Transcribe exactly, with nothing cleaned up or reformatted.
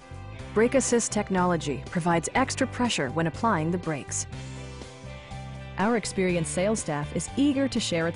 Brake Assist technology provides extra pressure when applying the brakes. Our experienced sales staff is eager to share its